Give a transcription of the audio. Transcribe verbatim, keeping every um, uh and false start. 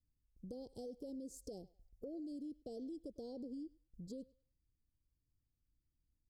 the alchemist है, वो मेरी पहली किताब ही जे